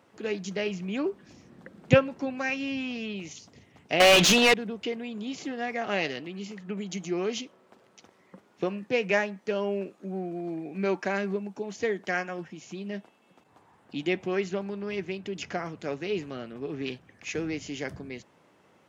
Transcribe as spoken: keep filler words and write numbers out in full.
aí de dez mil. Estamos com mais é, dinheiro do que no início, né, galera? No início do vídeo de hoje. Vamos pegar, então, o, o meu carro e vamos consertar na oficina. E depois vamos no evento de carro, talvez, mano. Vou ver. Deixa eu ver se já começou.